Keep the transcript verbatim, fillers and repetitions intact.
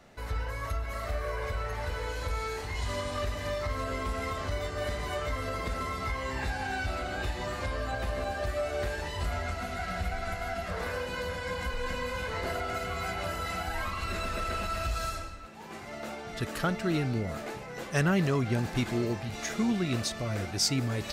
To Country and More. And I know young people will be truly inspired to see my